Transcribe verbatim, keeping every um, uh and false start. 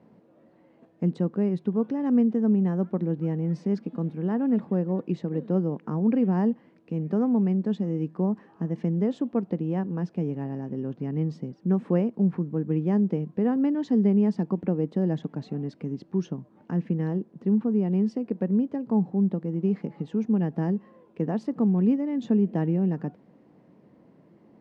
El choque estuvo claramente dominado por los dianenses, que controlaron el juego y sobre todo a un rival que en todo momento se dedicó a defender su portería más que a llegar a la de los dianenses. No fue un fútbol brillante, pero al menos el Denia sacó provecho de las ocasiones que dispuso. Al final, triunfo dianense que permite al conjunto que dirige Jesús Moratal quedarse como líder en solitario en la categoría.